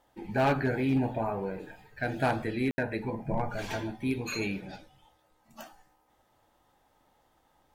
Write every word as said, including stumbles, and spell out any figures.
Doug Reno Powell, cantante leader del gruppo rock alternativo Cave.